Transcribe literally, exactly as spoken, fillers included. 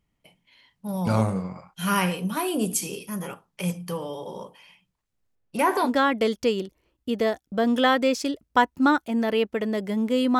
もう、あはい、毎日、なんだろう、えっと、宿ഗംഗ ഡെൽറ്റയിൽ ഇത് ബംഗ്ലാദേശിൽ പദ്മ എന്നറിയപ്പെടുന്ന ഗംഗയുമായി